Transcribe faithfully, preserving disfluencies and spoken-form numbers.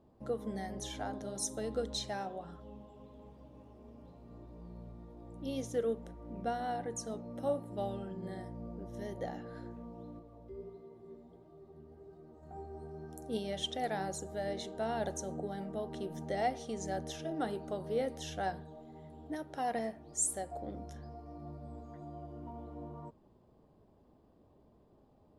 wnętrza, do swojego ciała. I zrób bardzo powolny wydech. I jeszcze raz weź bardzo głęboki wdech i zatrzymaj powietrze na parę sekund.